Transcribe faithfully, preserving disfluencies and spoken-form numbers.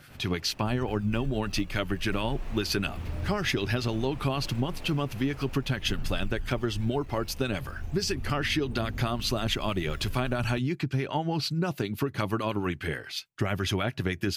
To expire or no warranty coverage at all? Listen up. CarShield has a low-cost month-to-month vehicle protection plan that covers more parts than ever. Visit carshield.com slash audio to find out how you could pay almost nothing for covered auto repairs. Drivers who activate this